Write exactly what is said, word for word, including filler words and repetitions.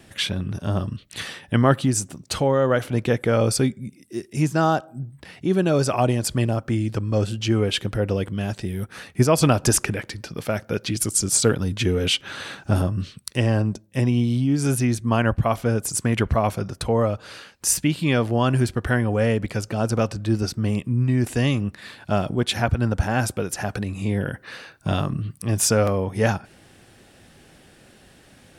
Um, and Mark uses the Torah right from the get-go. So he, he's not, even though his audience may not be the most Jewish compared to like Matthew, he's also not disconnecting to the fact that Jesus is certainly Jewish. Um, and, and he uses these minor prophets, this major prophet, the Torah, speaking of one who's preparing a way because God's about to do this main, new thing, uh, which happened in the past, but it's happening here. Um, and so, yeah.